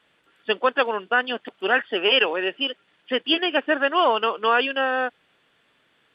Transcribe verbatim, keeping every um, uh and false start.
se encuentra con un daño estructural severo, es decir, se tiene que hacer de nuevo, no no hay una